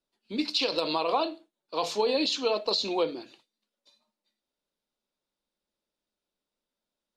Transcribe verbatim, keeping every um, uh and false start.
Mi t-ččiɣ d amerɣan, ɣef waya i swiɣ aṭas n waman.